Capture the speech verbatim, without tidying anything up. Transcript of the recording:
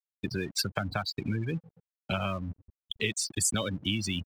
It's a, it's a fantastic movie. Um, it's it's not an easy